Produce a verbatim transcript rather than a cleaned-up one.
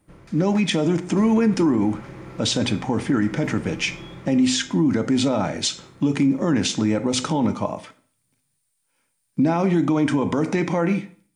"Know each other through and through," assented Porfiri Petrovitch, and he screwed up his eyes, looking earnestly at Raskolnikov. "Now you're going to a birthday party?"